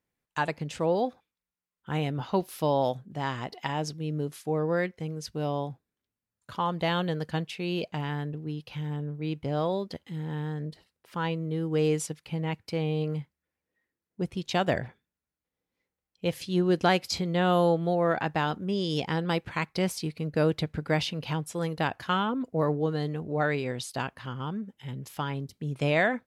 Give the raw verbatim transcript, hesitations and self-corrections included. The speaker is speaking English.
out of control. I am hopeful that as we move forward, things will calm down in the country and we can rebuild and find new ways of connecting with each other. If you would like to know more about me and my practice, you can go to progression counseling dot com or woman warriors dot com and find me there.